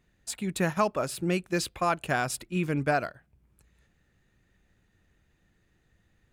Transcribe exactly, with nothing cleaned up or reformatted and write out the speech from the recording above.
ask you to help us make this podcast even better.